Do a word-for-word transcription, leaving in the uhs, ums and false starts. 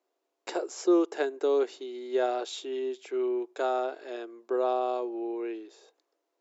Katsu Tendon Hiyashi Chuka and Bratwurst